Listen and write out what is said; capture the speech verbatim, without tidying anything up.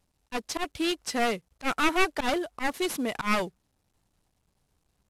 अच्छा ठीक छै तऽ अहाँ काल्हि ऑफिसमे आउ।